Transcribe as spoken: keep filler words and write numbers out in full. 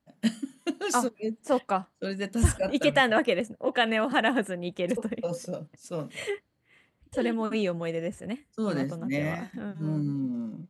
そあ、れそうか。それで助かっ行けたたわけです。お金を払わずに行けるという。そうそうそう。それもいい思い出ですね、そうです今となっては。ね。うんううん。ん。